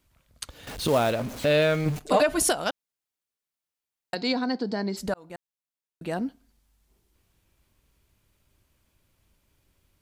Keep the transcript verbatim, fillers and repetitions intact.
Så är det. Ehm, och ja. regissören? Det är, han heter Dennis Dogan.